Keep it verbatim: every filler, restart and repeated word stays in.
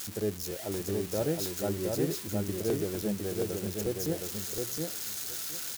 tretze a les deu d'hores, cal llegir, vint-i-tres de desembre de dos mil tretze,